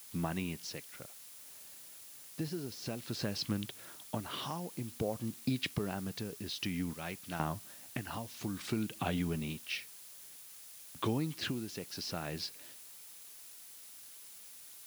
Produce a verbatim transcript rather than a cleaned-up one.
money, et cetera. This is a self-assessment on how important each parameter is to you right now and how fulfilled are you in each. Going through this exercise